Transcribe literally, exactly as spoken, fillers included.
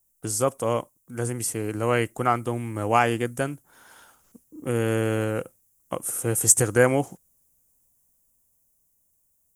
بالظبط اه، لازم يس... اللي هو يكون عندهم وعي جدا آه، في في استخدامه.